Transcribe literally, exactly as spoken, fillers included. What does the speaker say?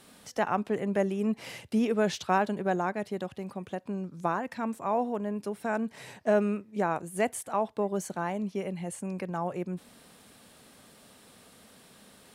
der Ampel in Berlin, die überstrahlt und überlagert jedoch den kompletten Wahlkampf auch. Und insofern ähm, ja, setzt auch Boris Rhein hier in Hessen genau eben